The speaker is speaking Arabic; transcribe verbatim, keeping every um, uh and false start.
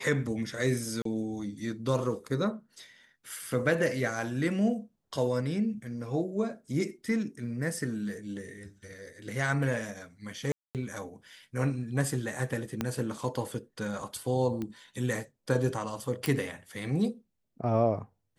يحبه ومش عايزه يتضر وكده. فبدأ يعلمه قوانين ان هو يقتل الناس اللي, اللي, اللي هي عامله مشاكل، او إن هو الناس اللي قتلت، الناس اللي خطفت اطفال، اللي اعتدت على اطفال كده يعني، فاهمني؟ اه،